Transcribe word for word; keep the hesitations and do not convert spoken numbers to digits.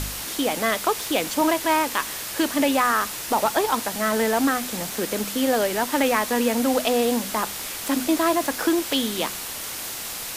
เขียนน่ะก็เขียนช่วงแรกๆอ่ะคือภรรยาบอกว่าเอ้ยออกจากงานเลยแล้วมาเขียนหนังสือเต็มที่เลยแล้วภรรยาจะเลี้ยงดูเองแบบจำไม่ได้น่าจะครึ่งปีอ่ะ